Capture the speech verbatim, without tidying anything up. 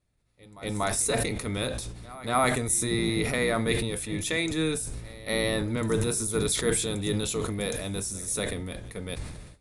in my second commit, now I can see, hey, I'm making a few changes, and remember, this is the description, the initial commit, and this is the second commit.